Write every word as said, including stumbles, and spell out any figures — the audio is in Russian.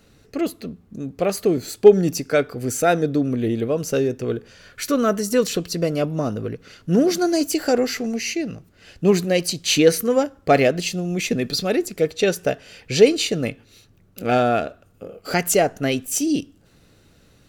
Просто простой. Вспомните, как вы сами думали или вам советовали. Что надо сделать, чтобы тебя не обманывали? Нужно найти хорошего мужчину. Нужно найти честного, порядочного мужчину. И посмотрите, как часто женщины э, хотят найти